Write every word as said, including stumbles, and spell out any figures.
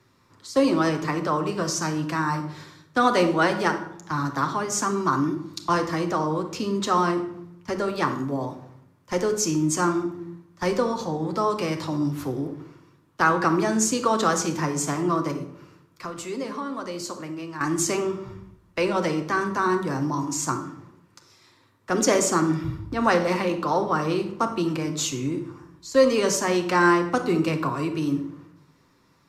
雖然我哋睇到呢個世界，當我哋每一日啊打開新聞，我哋睇到天災，睇到人禍，睇到戰爭，睇到好多嘅痛苦。但我感恩詩歌再一次提醒我哋，求主你開我哋屬靈嘅眼睛，俾我哋單單仰望神。感謝神，因為你係嗰位不變嘅主，雖然呢個世界不斷嘅改變，